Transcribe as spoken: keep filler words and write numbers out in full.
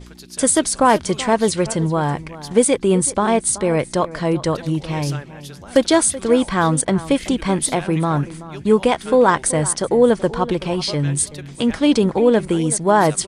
To subscribe to Trevor's written work, visit the inspired spirit dot co dot U K. For just three pounds fifty every month, you'll get full access to all of the publications, including all of these words